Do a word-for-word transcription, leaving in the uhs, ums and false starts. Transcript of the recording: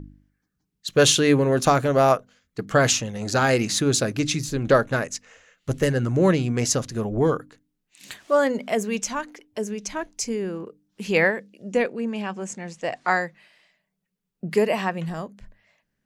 especially when we're talking about depression, anxiety, suicide, get you through some dark nights. But then in the morning, you may still have to go to work. Well, and as we talk, as we talk to here, there, we may have listeners that are good at having hope.